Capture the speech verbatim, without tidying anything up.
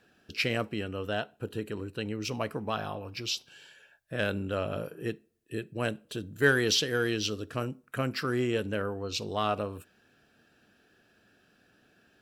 the champion of that particular thing. He was a microbiologist, and uh, it it went to various areas of the con- country, and there was a lot of